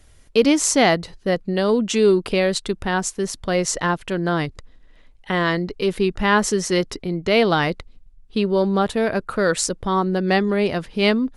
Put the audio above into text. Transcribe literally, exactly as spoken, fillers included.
It is said that no Jew cares to pass this place after night, and if he passes it in daylight, he will mutter a curse upon the memory of him